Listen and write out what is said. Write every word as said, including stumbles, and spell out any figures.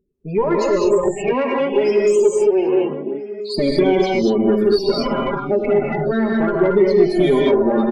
Your choice apparently rings supreme. See, that's wonderful stuff. Okay, what makes me feel alive?